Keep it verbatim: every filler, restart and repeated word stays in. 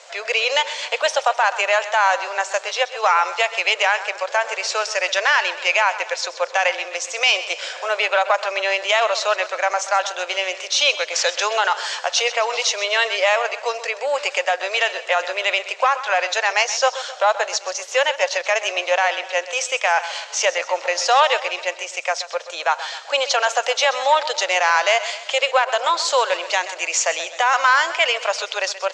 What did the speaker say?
più green, e questo fa parte in realtà di una strategia più ampia che vede anche importanti risorse regionali impiegate per supportare gli investimenti, uno virgola quattro milioni di euro solo nel programma Stralcio duemilaventicinque, che si aggiungono a circa undici milioni di euro di contributi che dal duemila al duemilaventiquattro la Regione ha messo proprio a disposizione per cercare di migliorare l'impiantistica sia del comprensorio che l'impiantistica sportiva. Quindi c'è una strategia molto generale che riguarda non solo gli impianti di risalita ma anche le infrastrutture sportive